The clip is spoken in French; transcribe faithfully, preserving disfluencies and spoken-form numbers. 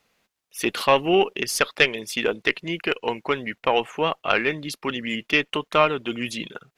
Ces travaux et certains incidents techniques ont conduit parfois à l'indisponibilité totale de l'usine.